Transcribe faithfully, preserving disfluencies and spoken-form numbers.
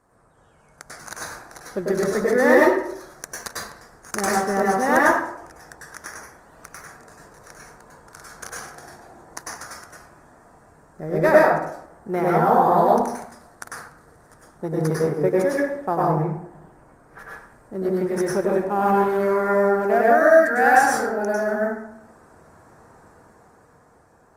Pegel-pegel. Sehat-sehat. There you go. Now, then you take a picture, follow me. And you can just put it on your whatever, dress or whatever.